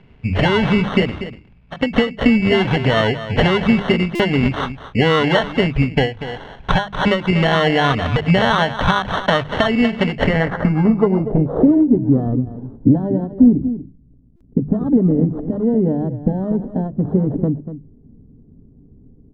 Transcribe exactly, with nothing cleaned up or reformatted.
Jersey City. Up until two years ago, Jersey City police were arresting people caught smoking marijuana. But now cops are fighting for the chance to legally consume the drug, Yaya. The problem is, federal law bars officers from